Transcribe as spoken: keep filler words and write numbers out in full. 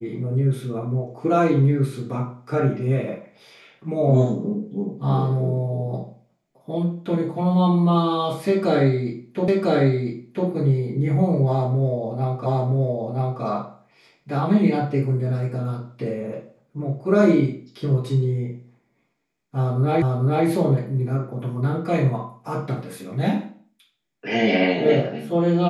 のニュースはもう暗いニュースばっかりで、もう、うんうんうんあうんうんうん。の、本当にこのまんま世界、と世界、特に日本はもうなんか、ダメになっていくんじゃないかなって、もう暗い気持ちにあのなり、あのなりそうになることも何回もあったんですよね。ええええで、ええそれが